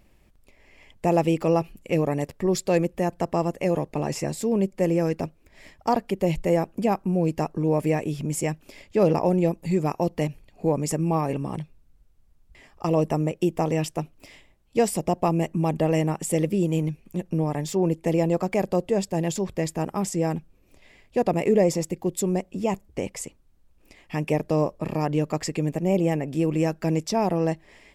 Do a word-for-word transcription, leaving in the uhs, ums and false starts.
Tällä viikolla Euronet Plus-toimittajat tapaavat eurooppalaisia suunnittelijoita, arkkitehtejä ja muita luovia ihmisiä, joilla on jo hyvä ote huomisen maailmaan. Aloitamme Italiasta, jossa tapaamme Maddalena Selvinin, nuoren suunnittelijan, joka kertoo työstään ja suhteestaan asiaan, jota me yleisesti kutsumme jätteeksi. Hän kertoo Radio kaksikymmentäneljän Giulia Cannicharolle,